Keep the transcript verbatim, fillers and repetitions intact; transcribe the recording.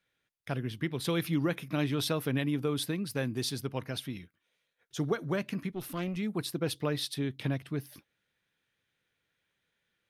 categories of people. So if you recognize yourself in any of those things, then this is the podcast for you. So where, where can people find you? What's the best place to connect with?